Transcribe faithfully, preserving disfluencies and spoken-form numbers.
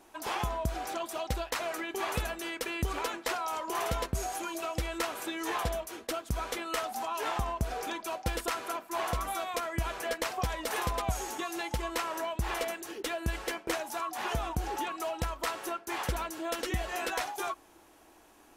Shout out to Eric, Bethany Beach and Charo. Swing down in Lossy Row, touch back in Los Bajo. Link up in Santa Flora, Superior then Pfizer. You're linking La Romaine, you're linking Pleasantville. You know Lavantil, Picton Hill, yeah, they like to